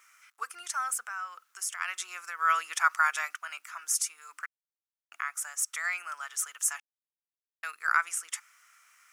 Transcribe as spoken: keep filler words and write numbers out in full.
What can you tell us about the strategy of the Rural Utah Project when it comes to protecting access during the legislative session? So you're obviously trying